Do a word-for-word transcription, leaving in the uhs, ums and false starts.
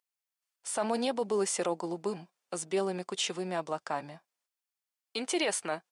Само небо было серо-голубым, с белыми кучевыми облаками. «Интересно,